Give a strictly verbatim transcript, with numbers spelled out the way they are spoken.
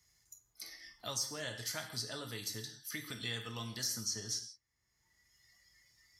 Elsewhere, the track was elevated, frequently over long distances.